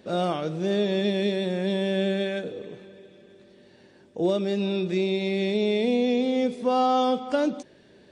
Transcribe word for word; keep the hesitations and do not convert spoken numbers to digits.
أعذر ومن ذي فاقة